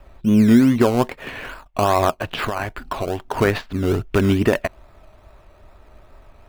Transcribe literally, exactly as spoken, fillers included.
New York og A Tribe Called Quest med Bonita.